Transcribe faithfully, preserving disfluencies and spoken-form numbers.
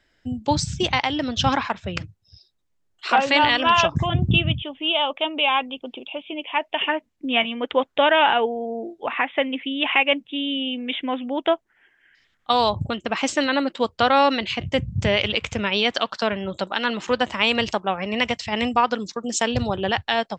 بصي اقل من شهر حرفيا، حرفيا اقل من فلما شهر. كنتي بتشوفيه او كان بيعدي كنتي بتحسي انك حتى حت يعني متوترة او حاسة ان في حاجة انتي مش مظبوطة؟ اه كنت بحس ان انا متوتره من حته الاجتماعيات اكتر، انه طب انا المفروض اتعامل، طب لو عينينا جت في عينين بعض المفروض نسلم ولا لا، طب